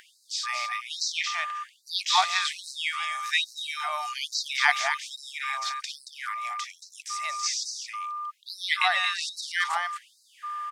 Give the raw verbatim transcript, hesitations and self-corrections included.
say that you should, not just view that you go, you actually view on YouTube. It's insane. It is time for